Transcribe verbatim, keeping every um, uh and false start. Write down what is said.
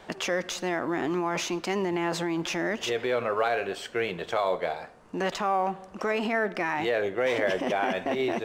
a church there in Washington, the Nazarene Church. He'll be on the right of the screen, the tall guy. The tall, gray-haired guy. Yeah, the gray-haired guy. And he's